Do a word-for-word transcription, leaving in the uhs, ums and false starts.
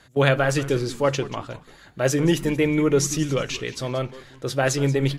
Woher weiß ich, dass ich Fortschritt mache? Weiß ich nicht, indem nur das Ziel dort steht, sondern das weiß ich, indem ich